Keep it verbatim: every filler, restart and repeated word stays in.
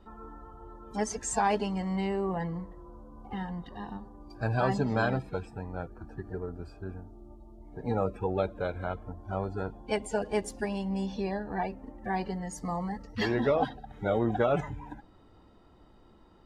It's exciting and new and and. Uh, and how is it manifesting that particular decision? You know, to let that happen. How is that? It's a, it's bringing me here, right, right in this moment. There you go. Now we've got it.